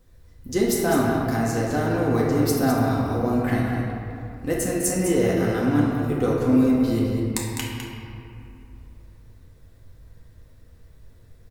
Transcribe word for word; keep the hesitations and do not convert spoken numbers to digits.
Jamestown kansedan no wɔ Jamestown a ɔwɔ nkran. Ne tenten yɛ anaman edɔkron abien.